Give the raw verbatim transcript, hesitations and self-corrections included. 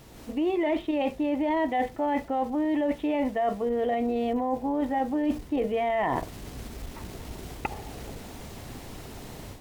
Виля тебя, да сколько было всех, да было, не могу забыть тебя.